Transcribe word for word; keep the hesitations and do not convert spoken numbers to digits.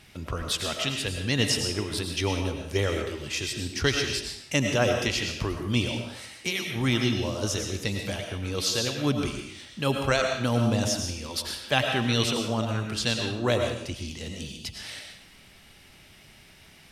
per instructions, and minutes later was enjoying a very delicious, nutritious, and dietitian-approved meal. It really was everything Factor Meals said it would be. No prep, no mess meals. Factor Meals are one hundred percent ready to heat and eat.